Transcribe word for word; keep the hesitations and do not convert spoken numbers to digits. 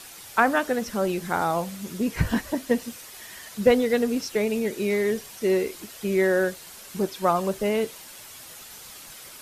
I'm not going to tell you how, because then you're going to be straining your ears to hear what's wrong with it.